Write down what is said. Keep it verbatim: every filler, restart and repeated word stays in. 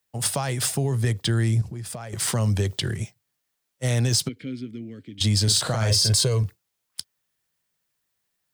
don't fight for victory. We fight from victory. And it's because of the work of Jesus Christ. And so